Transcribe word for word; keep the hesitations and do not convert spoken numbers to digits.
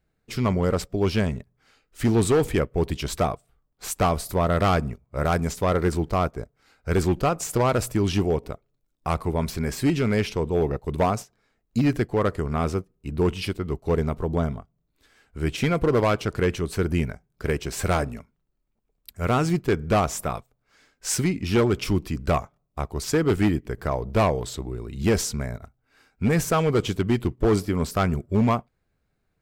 ću na moje raspoloženje. Filozofija potiče stav. Stav stvara radnju. Radnja stvara rezultate. Rezultat stvara stil života. Ako vam se ne sviđa nešto od ovoga kod vas, idite korake unazad i doći ćete do korijena problema. Većina prodavača kreće od sredine, kreće s radnjom. Razvite da stav. Svi žele čuti da. Ako sebe vidite kao da osobu ili yes mana, ne samo da ćete biti u pozitivnom stanju uma,